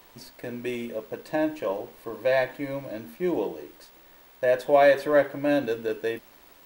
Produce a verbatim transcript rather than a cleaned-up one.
This can be a potential for vacuum and fuel leaks. That's why it's recommended that they